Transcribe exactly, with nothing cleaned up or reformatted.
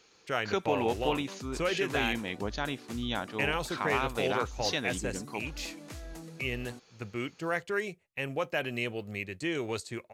科博罗波利斯是位于美国加利福尼亚州卡拉韦拉斯县的一个人口。In the boot directory, and what that enabled me to do was to